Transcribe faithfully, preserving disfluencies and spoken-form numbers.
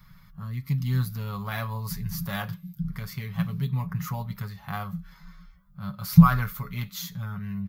Uh, you could use the levels instead, because here you have a bit more control because you have uh, a slider for each um,